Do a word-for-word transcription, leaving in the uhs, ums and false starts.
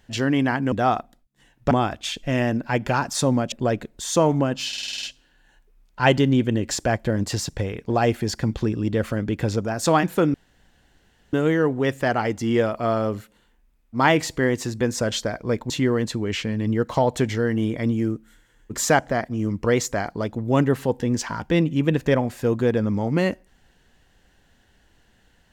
journey not knowing up much. And I got so much, like so much I didn't even expect or anticipate. Life is completely different because of that. So I'm familiar with that idea of my experience has been such that like to your intuition and your call to journey and you accept that and you embrace that, like wonderful things happen, even if they don't feel good in the moment.